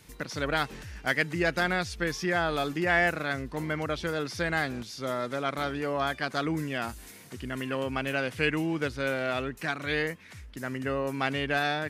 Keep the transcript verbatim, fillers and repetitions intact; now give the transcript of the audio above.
per celebrar aquest dia tan especial, el dia R, en commemoració dels cent anys de la ràdio a Catalunya. I quina millor manera de fer-ho des del carrer, quina millor manera